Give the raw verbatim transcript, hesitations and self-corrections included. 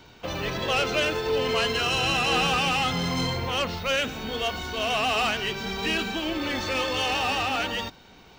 И к блаженству маня, блаженству лапсани, безумных желаний.